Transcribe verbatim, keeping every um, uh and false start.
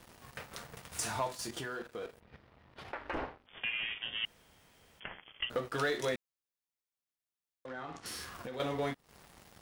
to help secure it, but a great way around. And what I'm going